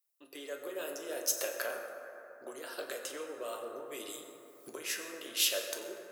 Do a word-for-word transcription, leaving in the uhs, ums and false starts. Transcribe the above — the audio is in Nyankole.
Omupiira gw'erangi ya kitaka guri ahagati y'obubaho bubiri bw'eshonda ishatu.